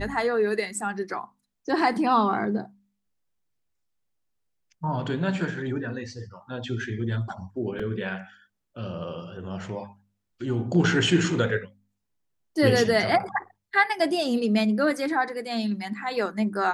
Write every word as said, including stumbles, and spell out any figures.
它又有点像这种，就还挺好玩的。哦，对，那确实有点类似这种，那就是有点恐怖，有点呃，怎么说，有故事叙述的这种类对对对，哎，型，是吧？他他那个电影里面，你给我介绍这个电影里面，他有那个